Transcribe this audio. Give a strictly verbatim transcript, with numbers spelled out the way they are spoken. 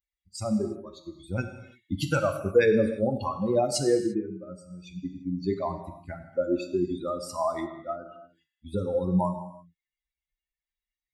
Sen de bir başka güzel. İki tarafta da en az on tane yer sayabilirim ben sana. Şimdi gidilecek antik kentler, işte güzel sahiller, güzel orman.